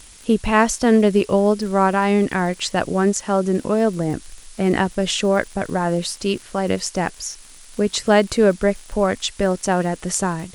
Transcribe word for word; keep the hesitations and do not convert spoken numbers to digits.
He passed under the old wrought-iron arch that once held an oil lamp, and up a short but rather steep flight of steps, which led to a brick porch built out at the side.